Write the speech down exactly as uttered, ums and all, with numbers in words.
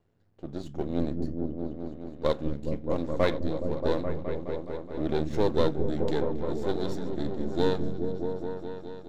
to this community, that will keep on fighting for them. We will ensure that they get the services they deserve.